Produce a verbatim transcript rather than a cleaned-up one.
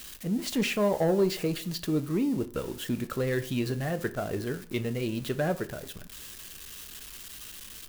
And Mister Shaw always hastens to agree with those who declare he is an advertiser in an age of advertisement.